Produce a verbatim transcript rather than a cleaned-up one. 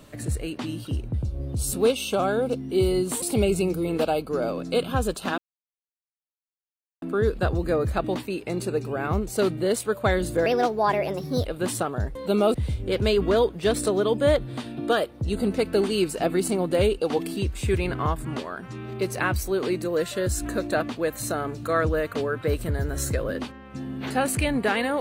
Nexus eight B Heat. Swiss Chard is just amazing green that I grow. It has a tap root that will go a couple feet into the ground, so this requires very, very little water in the heat of the summer. The most, it may wilt just a little bit, but you can pick the leaves every single day. It will keep shooting off more. It's absolutely delicious, cooked up with some garlic or bacon in the skillet. Tuscan Dino